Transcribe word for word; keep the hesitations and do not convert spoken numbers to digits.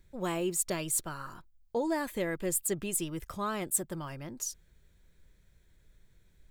Waves Day Spa. All our therapists are busy with clients at the moment.